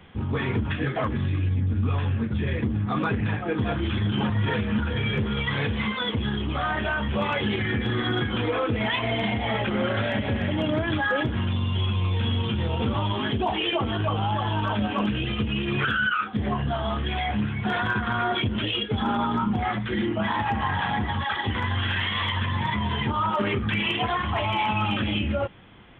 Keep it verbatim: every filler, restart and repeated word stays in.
Wait, if I receive you alone with Jay, I might have to love you one day. My love for you will never end. Always be a